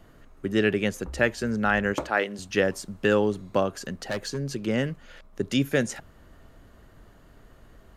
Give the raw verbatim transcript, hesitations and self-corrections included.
We did it against the Texans, Niners, Titans, Jets, Bills, Bucks, and Texans. Again, the defense